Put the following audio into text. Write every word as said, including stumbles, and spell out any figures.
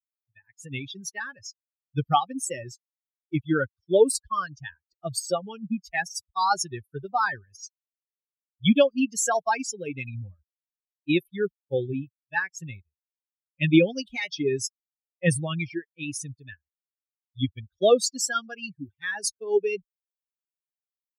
vaccination status. The province says if you're a close contact of someone who tests positive for the virus, you don't need to self-isolate anymore if you're fully vaccinated. And the only catch is, as long as you're asymptomatic. You've been close to somebody who has COVID,